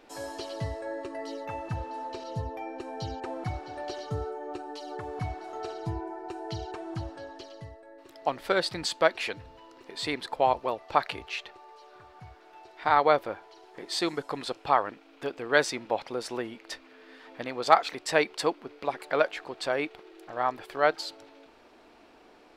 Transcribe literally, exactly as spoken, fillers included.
On first inspection, it seems quite well packaged. However, it soon becomes apparent that the resin bottle has leaked, and it was actually taped up with black electrical tape around the threads.